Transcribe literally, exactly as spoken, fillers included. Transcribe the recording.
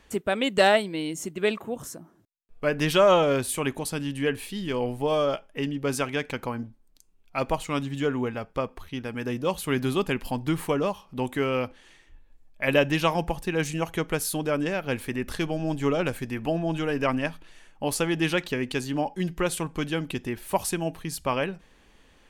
C'est pas médaille, mais c'est des belles courses. Bah déjà, euh, sur les courses individuelles filles, on voit Amy Bazerga qui a quand même, à part sur l'individuel où elle n'a pas pris la médaille d'or, sur les deux autres, elle prend deux fois l'or. Donc, euh, elle a déjà remporté la Junior Cup la saison dernière, elle fait des très bons mondiaux là, elle a fait des bons mondiaux l'année dernière. On savait déjà qu'il y avait quasiment une place sur le podium qui était forcément prise par elle.